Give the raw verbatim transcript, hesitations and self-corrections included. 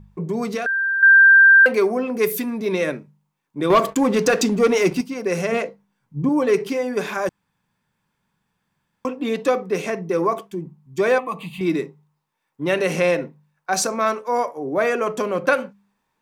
duuja nge wulnge findini en nde waktuuji tati joni e kikiiɗe hee duule keewi haa fuɗɗii toɓde hedde waktu joyaɓo kikiiɗe. Nyande heen asamaan o waylotono tan